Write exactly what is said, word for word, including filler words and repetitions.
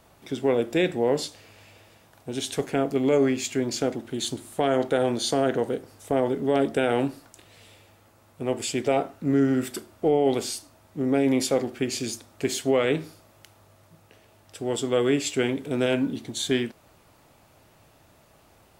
because what I did was I just took out the low E string saddle piece and filed down the side of it, filed it right down, and obviously that moved all the remaining saddle pieces this way towards the low E string, and then you can see